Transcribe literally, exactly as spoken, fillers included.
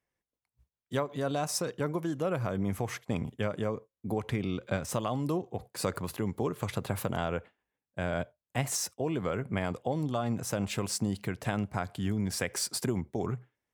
Jag, jag, läser, jag går vidare här i min forskning. Jag, jag går till eh, Zalando och söker på strumpor. Första träffen är eh, S. Oliver med Online Essential Sneaker ten pack Unisex strumpor.